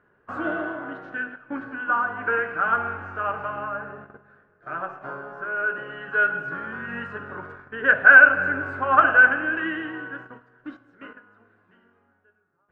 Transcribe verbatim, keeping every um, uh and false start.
So nicht still und bleibe ganz dabei, dass außer dieser süßen Frucht ihr Herzensvollen Liebessucht